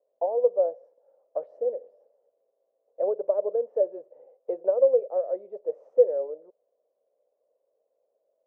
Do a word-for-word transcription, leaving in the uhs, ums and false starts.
All of us are sinners. And what the Bible then says is, is not only are, are you just a sinner,